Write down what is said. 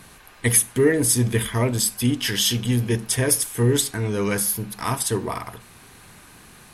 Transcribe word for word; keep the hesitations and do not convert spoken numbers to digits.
Experiencing the hardest teacher, she gives the test first and the lesson afterward.